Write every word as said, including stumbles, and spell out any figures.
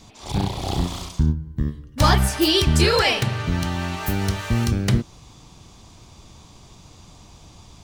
What's he doing?